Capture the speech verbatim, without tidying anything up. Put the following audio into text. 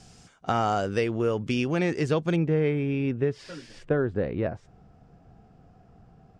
Uh, they will be, when is opening day this Thursday? Thursday, yes.